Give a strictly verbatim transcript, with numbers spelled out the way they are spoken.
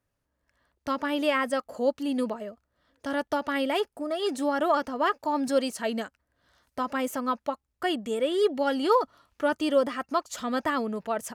तपाईँले आज खोप लिनुभयो तर तपाईँलाई कुनै ज्वरो अथवा कमजोरी छैन। तपाईँसँग पक्कै धेरै बलियो प्रतिरोधात्मक क्षमता हुनुपर्छ!